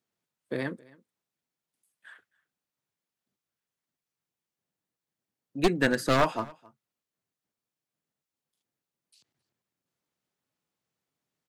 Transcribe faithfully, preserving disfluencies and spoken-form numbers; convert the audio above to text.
فاهم؟ جدا الصراحة.